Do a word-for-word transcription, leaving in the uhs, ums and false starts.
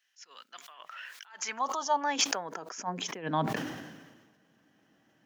そう、なんか、あ、地元じゃない人もたくさん来てるなって。